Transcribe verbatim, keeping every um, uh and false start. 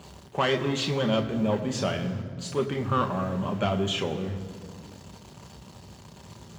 Quietly, she went up and knelt beside him, slipping her arm about his shoulder.